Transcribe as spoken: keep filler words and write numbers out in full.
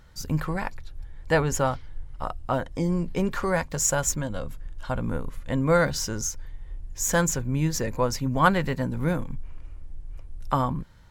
was incorrect. That was a, a, a in, incorrect assessment of how to move. And Morris's sense of music was he wanted it in the room. Um,